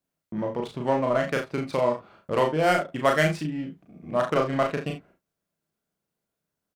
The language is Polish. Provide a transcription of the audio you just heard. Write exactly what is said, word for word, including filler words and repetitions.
mam po prostu wolną rękę w tym, co robię i w agencji, no akurat w marketing